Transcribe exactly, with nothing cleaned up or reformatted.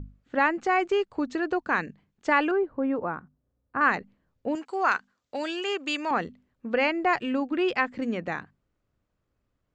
ᱯᱷᱨᱟᱱᱪᱟᱭᱡᱤ ᱠᱷᱩᱪᱨᱟᱹ ᱫᱚᱠᱟᱱ ᱪᱟᱹᱞᱩᱭ ᱦᱩᱭᱩᱜᱼᱟ ᱟᱨ ᱩᱱᱠᱩᱣᱟᱜ 'ᱚᱱᱞᱤ ᱵᱤᱢᱚᱞ' ᱵᱨᱮᱱᱰᱟᱜ ᱞᱩᱜᱽᱲᱤᱭ ᱟᱹᱠᱷᱨᱤᱧ ᱮᱫᱟ ᱾